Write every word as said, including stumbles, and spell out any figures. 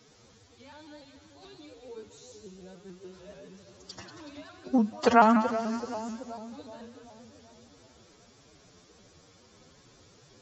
Утро.